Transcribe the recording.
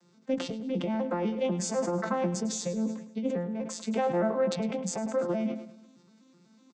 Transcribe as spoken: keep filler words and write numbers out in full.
The king began by eating several kinds of soup, either mixed together or taken separately.